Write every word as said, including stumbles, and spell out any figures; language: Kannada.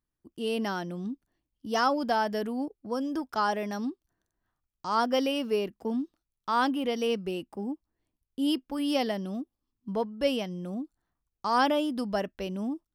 ಏನಾನುಮ್ ಯಾವುದಾದರೂ ಒಂದು ಕಾರಣಂ ಆಗಲೇವೇರ್ಕುಂ ಆಗಿರಲೇಬೇಕು ಈ ಪುಯ್ಯಲನು ಬೊಬ್ಬೆಯನ್ನು ಆರೈದು ಬರ್ಪೆನು